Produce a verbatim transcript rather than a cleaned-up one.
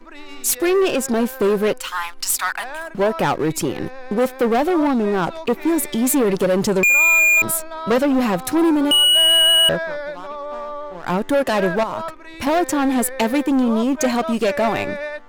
Spring is my favorite time to start a new workout routine. With the weather warming up, it feels easier to get into the routines. Whether you have twenty minutes or outdoor guided walk, Peloton has everything you need to help you get going.